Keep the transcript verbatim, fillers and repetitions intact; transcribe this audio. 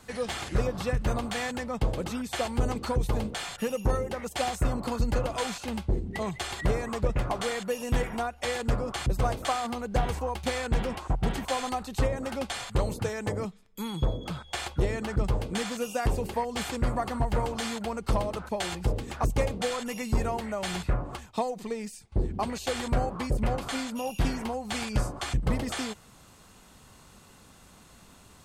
nigga. Learjet, then I'm there, nigga. A G something and I'm coasting. Hit a bird out the sky, see I'm coasting to the ocean. Uh, yeah, nigga. I wear bathing ape, not air, nigga. It's like five hundred dollars for a pair, nigga. Would you falling out your chair, nigga? Don't stare, nigga. Mm. Yeah, nigga. Niggas is Axel Foley. See me rocking my roller, you wanna call the police. I skateboard, nigga, you don't know me. Hold, please. I'ma show you more beats, more fees, more keys, more V's. B B C.